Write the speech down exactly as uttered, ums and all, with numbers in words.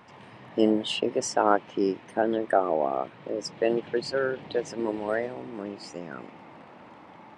in Shigasaki, Kanagawa has been preserved as a memorial museum.